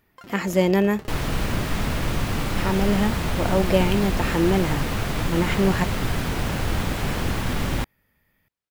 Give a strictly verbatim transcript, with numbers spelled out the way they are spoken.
أحزاننا حملها وأوجاعنا تحملها ونحن حتى